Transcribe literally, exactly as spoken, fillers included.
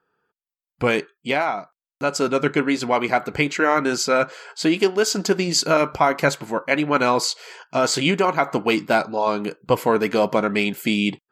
But yeah, that's another good reason why we have the Patreon is uh, so you can listen to these uh, podcasts before anyone else. Uh, so you don't have to wait that long before they go up on our main feed.